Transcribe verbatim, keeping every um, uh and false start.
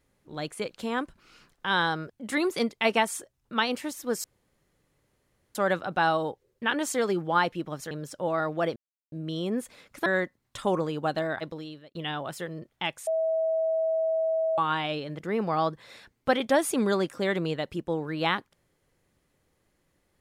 likes it camp. Um, Dreams, in, I guess my interest was sort of about not necessarily why people have dreams or what it means, because they're totally whether I believe that, you know, a certain X, Y in the dream world. But it does seem really clear to me that people react